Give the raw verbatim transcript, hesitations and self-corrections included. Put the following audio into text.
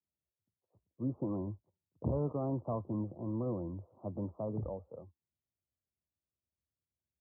Recently, peregrine falcons and merlins have been sighted also.